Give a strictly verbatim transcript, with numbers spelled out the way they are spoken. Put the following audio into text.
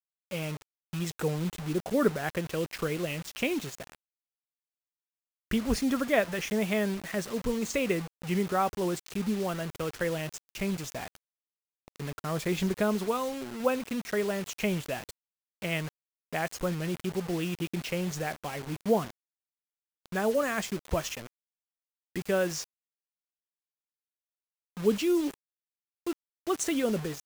and he's going to be the quarterback until Trey Lance changes that. People seem to forget that Shanahan has openly stated Jimmy Garoppolo is Q B one until Trey Lance changes that. And the conversation becomes, well, when can Trey Lance change that? And that's when many people believe he can change that by week one. Now, I want to ask you a question, because would you, let's say you own a business,